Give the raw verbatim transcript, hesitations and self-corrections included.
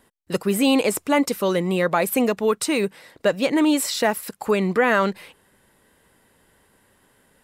The cuisine is plentiful in nearby Singapore too, but Vietnamese chef Quinn Brown